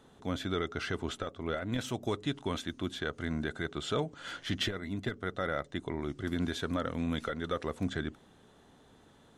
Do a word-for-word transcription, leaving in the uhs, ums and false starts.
consideră că șeful statului a nesocotit Constituția prin decretul său și cer interpretarea articolului privind desemnarea unui candidat la funcția de